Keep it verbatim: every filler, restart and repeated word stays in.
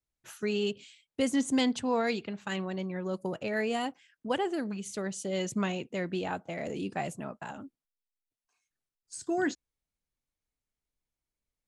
free business mentor. You can find one in your local area. What other resources might there be out there that you guys know about? Scores.